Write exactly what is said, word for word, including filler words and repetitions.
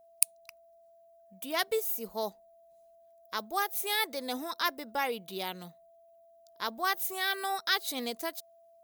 Dua bi si hɔ. Aboɔteaa de ne ho abebare dua no. Aboɔteaa no atwe ne tɛkyɛ .